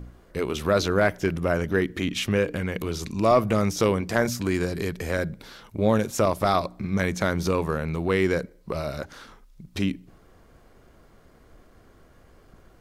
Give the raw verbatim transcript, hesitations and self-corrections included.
it was resurrected by the great Pete Schmidt, and it was loved on so intensely that it had worn itself out many times over. And the way that uh, Pete